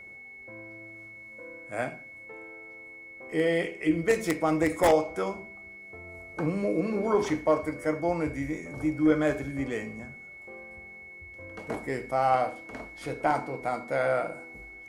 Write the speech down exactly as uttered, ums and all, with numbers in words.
Eh? E invece quando è cotto un, un mulo ci porta il carbone di, di due metri di legna, perché fa settanta ottanta